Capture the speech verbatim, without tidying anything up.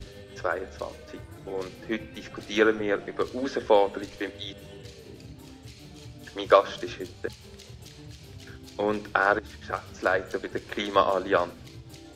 zweitausendzweiundzwanzig. Und heute diskutieren wir über Herausforderungen beim I T. Mein Gast ist heute. Und er ist Geschäftsleiter bei der Klimaallianz.